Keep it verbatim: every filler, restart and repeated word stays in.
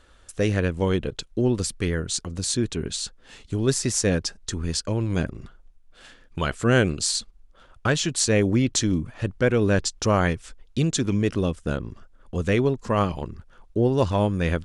They had avoided all the spears of the suitors. Ulysses said to his own men, "My friends, I should say we two had better let drive into the middle of them, or they will crown all the harm they have